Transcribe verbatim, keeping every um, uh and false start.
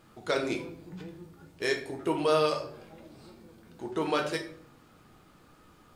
लोकांनी एक कुटुंब कुटुंबातले